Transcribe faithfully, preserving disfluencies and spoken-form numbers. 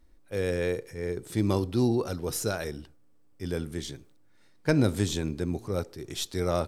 في موضوع الوسائل إلى الفيجن. كنا فيجن ديمقراطي اشتراك